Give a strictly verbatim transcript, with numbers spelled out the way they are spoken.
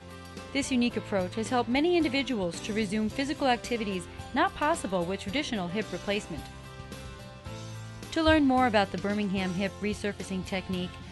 This unique approach has helped many individuals to resume physical activities not possible with traditional hip replacement. To learn more about the Birmingham Hip Resurfacing Technique,